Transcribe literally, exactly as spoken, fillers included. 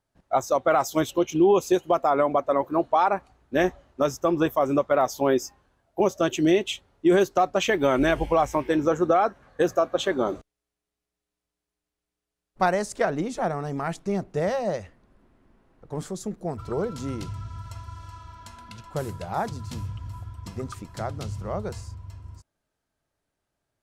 as operações continuam, sexto batalhão é um batalhão que não para, né? Nós estamos aí fazendo operações constantemente e o resultado está chegando, né? A população tem nos ajudado, o resultado está chegando. Parece que ali, Jarão, na imagem tem até como se fosse um controle de, de qualidade, de identificado nas drogas.